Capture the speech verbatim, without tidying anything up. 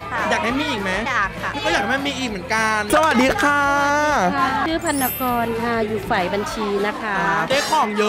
อยากให้มีอีกไหมอยากค่ะก็อยากให้มีอีกเหมือนกันสวัสดีค่ะชื่อพรรณกรค่ะอยู่ฝ่ายบัญชีนะคะได้ของเยอะ